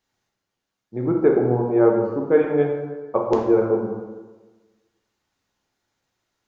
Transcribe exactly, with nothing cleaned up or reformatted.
Ni gute umuntu yagushuka rimwe akongera akagutwara